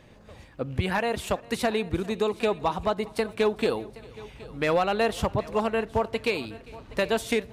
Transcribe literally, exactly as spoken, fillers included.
বিহারের শক্তিশালী বিরোধী দলকেও বাহবা দিচ্ছেন কেউ কেউ। মেওয়ালালের শপথ গ্রহণের পর থেকেই তেজস্বীর